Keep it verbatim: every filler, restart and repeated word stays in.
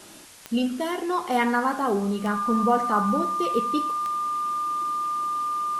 L'interno è a navata unica con volta a botte e piccolo